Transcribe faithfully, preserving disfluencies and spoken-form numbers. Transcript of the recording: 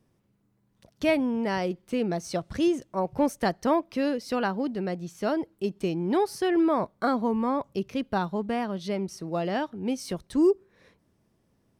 Quelle n'a été ma surprise en constatant que Sur la route de Madison était non seulement un roman écrit par Robert James Waller, mais surtout